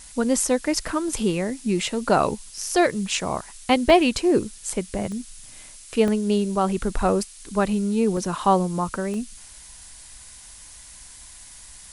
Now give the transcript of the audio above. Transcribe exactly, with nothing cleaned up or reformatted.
When the circus comes here, you shall go. Certain sure. And Betty too, said Ben, feeling mean while he proposed what he knew was a hollow mockery.